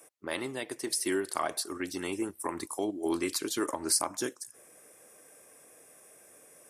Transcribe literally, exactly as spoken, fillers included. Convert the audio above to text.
Many negative stereotypes originating from the Cold War literature on the subject.